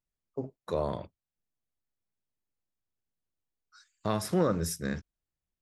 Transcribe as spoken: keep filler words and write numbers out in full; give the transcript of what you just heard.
そっか。あ、そうなんですね。